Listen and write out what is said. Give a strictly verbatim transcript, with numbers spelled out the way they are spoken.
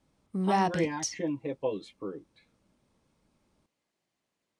Rabbit. Reaction hippo's fruit.